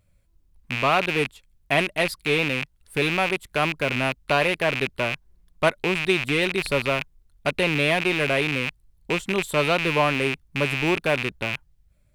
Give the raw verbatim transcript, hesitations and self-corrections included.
ਬਾਅਦ ਵਿੱਚ, N S K ਨੇ ਫਿਲਮਾਂ ਵਿੱਚ ਕੰਮ ਕਰਨਾ ਤਾਰੇ ਕਰ ਦਿੱਤਾ, ਪਰ ਉਸ ਦੀ ਜੇਲ੍ਹ ਦੀ ਸਜ਼ਾ ਅਤੇ ਨਿਆਂ ਦੀ ਲੜਾਈ ਨੇ ਉਸ ਨੂੰ ਸਜ਼ਾ ਦਿਵਾਉਣ ਲਈ ਮਜਬੂਰ ਕਰ ਦਿੱਤਾ।